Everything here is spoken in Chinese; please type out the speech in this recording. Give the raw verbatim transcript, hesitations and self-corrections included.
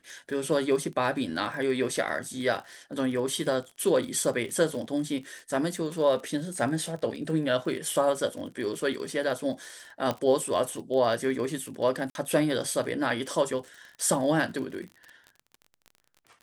比如说游戏把柄啊，还有游戏耳机啊，那种游戏的座椅设备这种东西，咱们就是说平时咱们刷抖音都应该会刷到这种，比如说有些那种呃博主啊、主播啊，就游戏主播看他专业的设备那一套就上万，对不对？